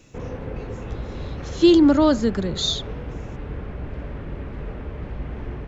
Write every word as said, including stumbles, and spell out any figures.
фильм розыгрыш